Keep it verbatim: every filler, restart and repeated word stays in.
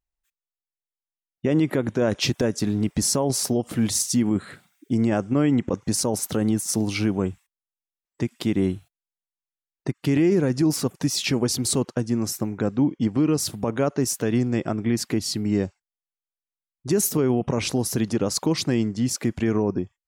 Я никогда, читатель, не писал слов льстивых, и ни одной не подписал страницы лживой. Теккерей. Теккерей родился в тысяча восемьсот одиннадцатом году и вырос в богатой старинной английской семье. Детство его прошло среди роскошной индийской природы,